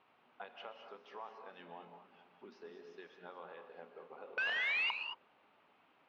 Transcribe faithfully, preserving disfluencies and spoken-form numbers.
I just don't trust anyone who says they've never had a hamburger helper.